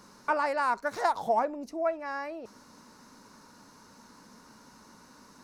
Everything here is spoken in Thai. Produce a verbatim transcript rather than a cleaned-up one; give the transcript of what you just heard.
อะไรล่ะก็แค่ขอให้มึงช่วยไง